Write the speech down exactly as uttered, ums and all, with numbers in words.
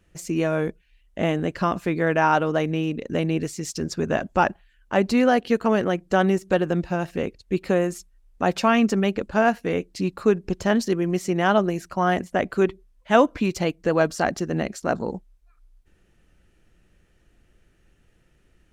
S E O and they can't figure it out, or they need they need assistance with it. But I do like your comment, like done is better than perfect, because by trying to make it perfect, you could potentially be missing out on these clients that could help you take the website to the next level.